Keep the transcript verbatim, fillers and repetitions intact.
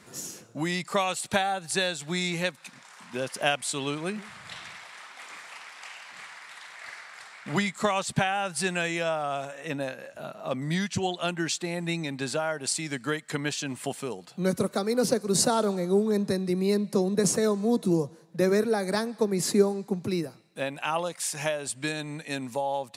We crossed paths as we have, that's absolutely. We crossed paths in a uh, in a, a mutual understanding and desire to see the Great Commission fulfilled. Nuestros caminos se cruzaron en un entendimiento, un deseo mutuo de ver la gran comisión cumplida. And Alex has been involved